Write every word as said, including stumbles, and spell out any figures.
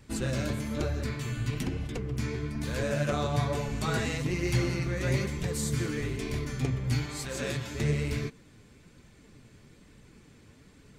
That almighty great mystery said, hey.